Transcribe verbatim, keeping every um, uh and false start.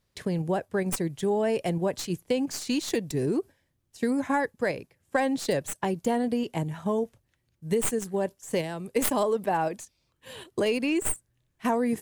between what brings her joy and what she thinks she should do through heartbreak, friendships, identity, and hope. This is what Sam is all about. Ladies, how are you